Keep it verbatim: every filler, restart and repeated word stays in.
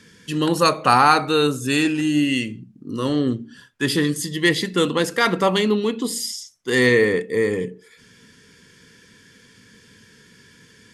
de mãos atadas, ele não deixa a gente se divertir tanto. Mas, cara, tava indo muito. é, é,